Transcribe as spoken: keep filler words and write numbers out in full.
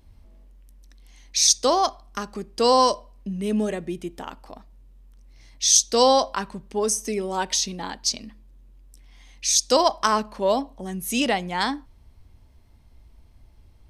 Što ako to ne mora biti tako? Što ako postoji lakši način? Što ako lanciranja